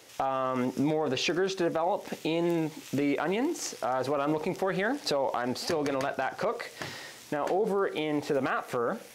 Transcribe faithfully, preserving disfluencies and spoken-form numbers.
um, more of the sugars to develop in the onions, uh, is what I'm looking for here. So I'm still gonna let that cook. Now over into the mat fur,